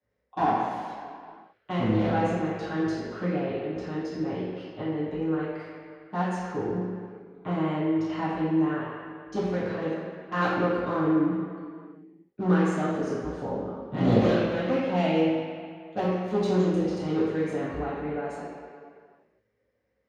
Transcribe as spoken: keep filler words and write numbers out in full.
off and Yeah. realizing, like, time to create and time to make, and then being like, "That's cool," and having that different kind of outlook on myself as a performer and Yeah. being like, "Okay," like, for children's entertainment, for example, I've realized, like